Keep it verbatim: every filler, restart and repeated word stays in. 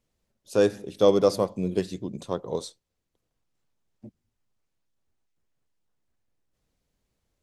Safe. Ich glaube, das macht einen richtig guten Tag aus.